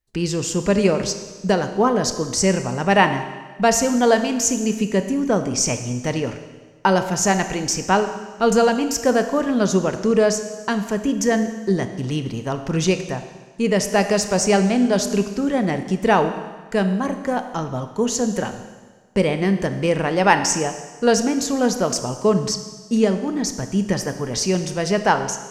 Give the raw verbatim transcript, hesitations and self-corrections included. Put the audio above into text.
pisos superiors, de la qual es conserva la barana, va ser un element significatiu del disseny interior. A la façana principal, els elements que decoren les obertures emfatitzen l'equilibri del projecte i destaca especialment l'estructura en arquitrau que emmarca el balcó central. Prenen també rellevància les mènsules dels balcons i algunes petites decoracions vegetals